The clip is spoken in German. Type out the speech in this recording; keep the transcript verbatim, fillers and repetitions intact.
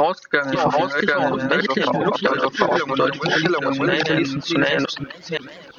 Ausgegangen, ja, ausgegangen, ausgegangen,